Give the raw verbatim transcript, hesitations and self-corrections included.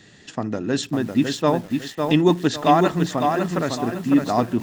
vandalisme, diefstal en ook beskadiging van infrastruktuur daartoe